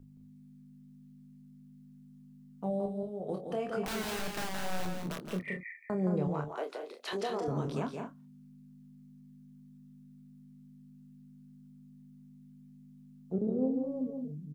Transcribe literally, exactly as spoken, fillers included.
어 어때? 그거 약간 막 좀 잔잔한 영화 아 저 저 잔잔한 음악이야? 오.